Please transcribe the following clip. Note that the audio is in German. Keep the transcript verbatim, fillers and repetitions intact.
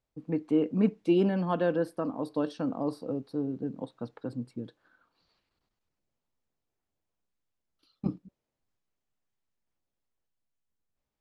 Und mit, de mit denen hat er das dann aus Deutschland aus äh, zu den Oscars präsentiert.